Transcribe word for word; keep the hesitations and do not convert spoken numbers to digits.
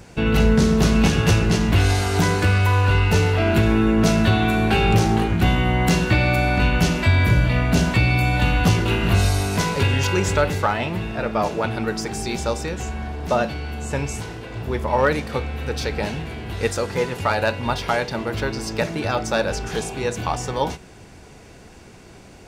Start frying at about one hundred sixty Celsius, but since we've already cooked the chicken, it's okay to fry it at much higher temperature just to get the outside as crispy as possible.